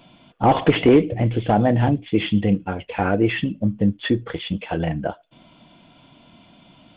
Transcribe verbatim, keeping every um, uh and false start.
Auch besteht ein Zusammenhang zwischen dem arkadischen und dem zyprischen Kalender.